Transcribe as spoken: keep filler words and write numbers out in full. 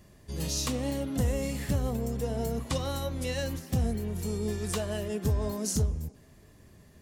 那些美好的画面反复在播送。